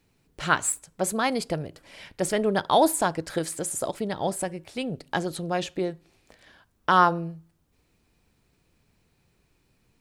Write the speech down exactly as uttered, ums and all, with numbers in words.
passt. Was meine ich damit? Dass wenn du eine Aussage triffst, dass es auch wie eine Aussage klingt. Also zum Beispiel, ähm,